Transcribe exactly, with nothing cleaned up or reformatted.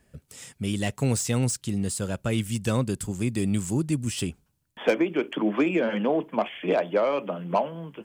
Mais il a conscience qu'il ne sera pas évident de trouver de nouveaux débouchés. Vous savez, de trouver un autre marché ailleurs dans le monde,